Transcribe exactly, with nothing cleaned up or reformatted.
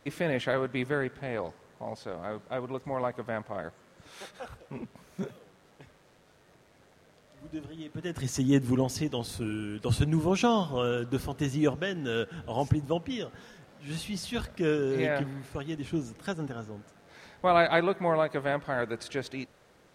finish, I would be very pale also. I, w- I would look more like a vampire. Vous devriez peut-être essayer de vous lancer dans ce, dans ce nouveau genre euh, de fantaisie urbaine euh, remplie de vampires. Je suis sûr que, yeah. que vous feriez des choses très intéressantes. Well, I, I look more like a vampire that's just eaten